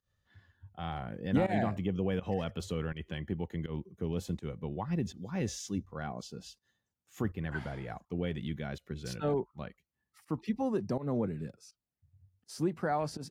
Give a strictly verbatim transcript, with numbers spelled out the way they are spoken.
Uh, and yeah. I, you don't have to give away the whole episode or anything. People can go go listen to it. But why did why is sleep paralysis freaking everybody out the way that you guys presented so, it? Like, for people that don't know what it is, sleep paralysis